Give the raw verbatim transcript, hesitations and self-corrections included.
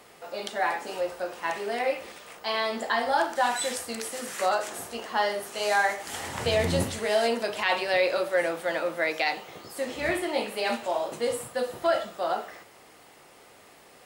interacting with vocabulary. And I love Doctor Seuss's books because they are they're just drilling vocabulary over and over and over again. So here's an example. This the Foot book.